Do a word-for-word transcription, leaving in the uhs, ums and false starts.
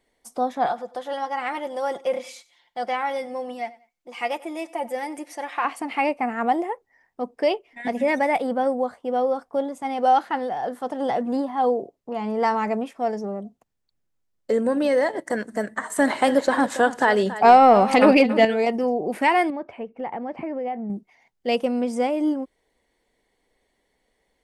خمستاشر أو ستاشر لمّا كان عامل اللي هو القرش، لمّا كان عامل الموميا، الحاجات اللي هي بتاعة زمان دي بصراحة أحسن حاجة كان عملها، أوكي، بعد إمم. كده بدأ يبوّخ، يبوّخ كل سنة يبوّخ عن ال الفترة اللي قبليها و ويعني لأ ما عجبنيش خالص بجد. الموميا ده كان كان احسن حاجه بصراحه أنا اتفرجت عليه. آه، حلو جدًا بجد و وفعلًا مضحك، لأ مضحك بجد، لكن مش زي الم